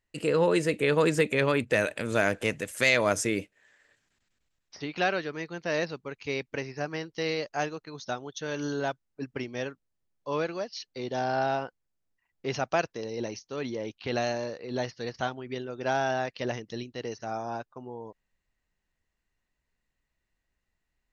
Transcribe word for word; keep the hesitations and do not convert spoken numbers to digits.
Se quejó y se quejó y se quejó y te, o sea, que te feo así. Sí, claro, yo me di cuenta de eso porque precisamente algo que gustaba mucho del la- el primer Overwatch era esa parte de la historia y que la, la historia estaba muy bien lograda, que a la gente le interesaba como